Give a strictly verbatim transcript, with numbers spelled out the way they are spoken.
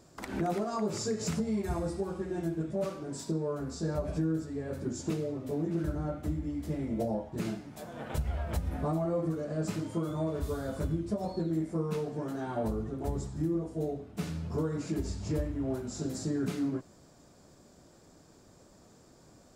Now, when I was sixteen, I was working in a department store in South Jersey after school, and believe it or not, B B King walked in. I went over to ask him for an autograph, and he talked to me for over an hour. The most beautiful, gracious, genuine, sincere human.